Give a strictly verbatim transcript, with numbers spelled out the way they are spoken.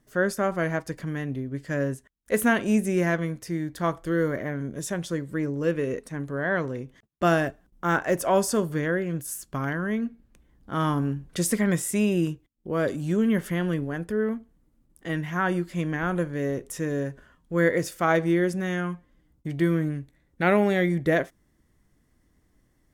First off, I have to commend you because it's not easy having to talk through and essentially relive it temporarily. But uh, it's also very inspiring um, just to kind of see what you and your family went through and how you came out of it to where it's five years now. You're doing, not only are you debt